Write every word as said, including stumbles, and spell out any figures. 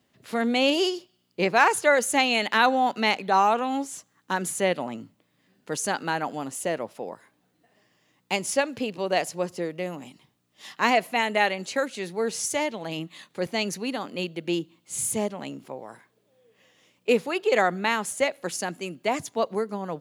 For me, if I start saying I want McDonald's, I'm settling for something I don't want to settle for. And some people, that's what they're doing. I have found out in churches we're settling for things we don't need to be settling for. If we get our mouth set for something, that's what we're going to